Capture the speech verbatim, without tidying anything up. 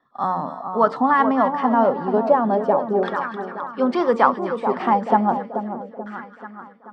嗯，我从来没有看到有一个这样的角度，用这个角度去看香港的。